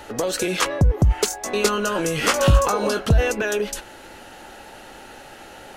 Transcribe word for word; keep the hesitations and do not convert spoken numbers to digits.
Broski, you don't know me. I'm with Player, baby.